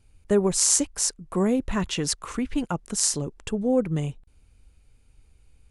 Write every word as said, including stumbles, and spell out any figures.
There were six grey patches creeping up the slope toward me.